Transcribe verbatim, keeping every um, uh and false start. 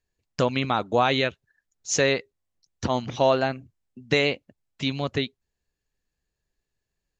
Tommy Maguire. C. Tom Holland. D. Timothy